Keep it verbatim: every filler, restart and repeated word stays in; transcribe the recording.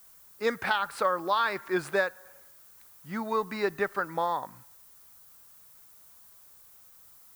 impacts our life is that you will be a different mom.